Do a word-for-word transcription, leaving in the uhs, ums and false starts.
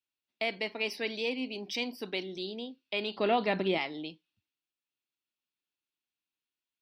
Ebbe fra i suoi allievi Vincenzo Bellini e Niccolò Gabrielli.